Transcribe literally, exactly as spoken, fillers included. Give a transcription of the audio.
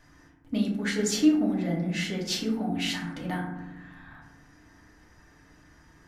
你不是欺哄人，是欺哄上帝的。